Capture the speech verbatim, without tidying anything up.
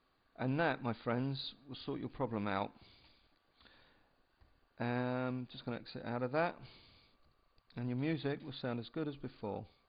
And that, my friends, will sort your problem out. Um, just going to exit out of that, and your music will sound as good as before.